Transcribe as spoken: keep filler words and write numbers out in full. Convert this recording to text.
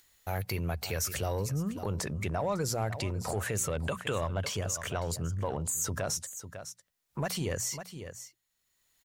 Den Matthias Clausen und genauer gesagt den Professor Doktor Matthias Clausen bei uns zu Gast. Matthias,